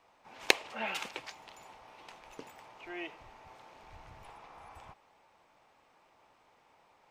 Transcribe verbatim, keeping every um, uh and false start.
Tree.